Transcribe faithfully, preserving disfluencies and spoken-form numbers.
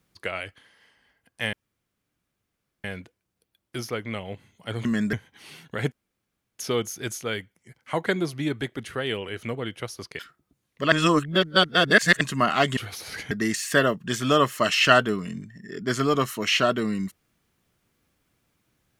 guy, and and it's like, no, I don't mean that, right? So it's it's like, how can this be a big betrayal if nobody trusts this kid? But like, so that, that, that, that's into my argument. They set up. There's a lot of foreshadowing. There's a lot of foreshadowing